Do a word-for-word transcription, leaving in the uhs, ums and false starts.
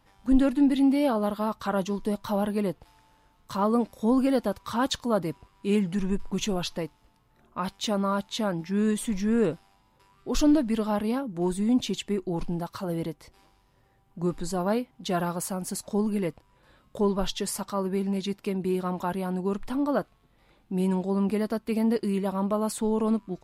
Күндөрдүн биринде аларга кара жолтой кабар келет. Калың кол келет ат качкыла деп эл дүрбүп көчө баштайт. Аччан аччан, жөөсү жөө. Ошондо бир карыя боз үйүн чечпей ордунда кала берет. Көп узабай жарагы сансыз кол келет. Кол башчы сакалы белине жеткен бейгам карыяны көрүп таң калат. Менин колум келет ат дегенде ыйлаган бала сооронуп